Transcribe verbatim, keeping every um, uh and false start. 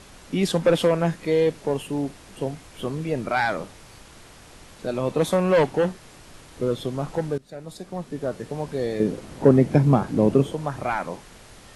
Y son personas que por su son, son bien raros. O sea, los otros son locos, pero son más convencionales. No sé cómo explicarte, es como que conectas más. Los otros son más raros.